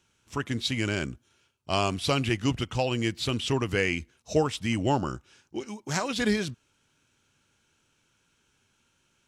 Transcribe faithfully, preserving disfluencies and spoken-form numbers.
freaking C N N. Um, Sanjay Gupta calling it some sort of a horse dewormer. How is it his